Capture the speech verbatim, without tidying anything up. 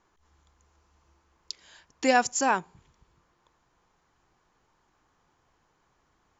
ты овца